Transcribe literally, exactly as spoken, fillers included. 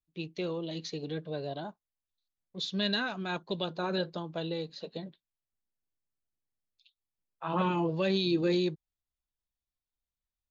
पीते हो like cigarette वगैरह, उसमें ना मैं आपको बता देता हूँ, पहले एक सेकेंड। हाँ, वही वही।